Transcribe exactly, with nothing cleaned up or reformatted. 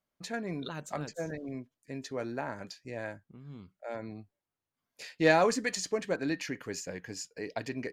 turning lads, I'm lads. turning into a lad. Yeah. Mm. Um, yeah, I was a bit disappointed about the literary quiz though, because I didn't get